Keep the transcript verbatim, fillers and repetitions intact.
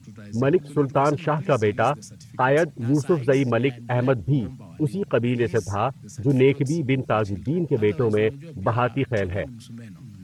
मलिक सुल्तान शाह का बेटा कायद यूसुफ जई मलिक अहमद भी उसी कबीले से था जो नेकबी बिन ताजुद्दीन के बेटों में बहाती खैल है।